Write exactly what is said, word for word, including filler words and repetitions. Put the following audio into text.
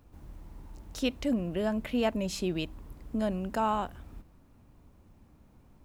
คิดถึงเรื่องเครียดในชีวิตเงินก็